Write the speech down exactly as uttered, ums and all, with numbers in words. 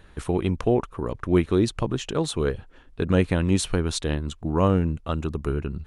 therefore import corrupt weeklies published elsewhere that make our newspaper stands groan under the burden.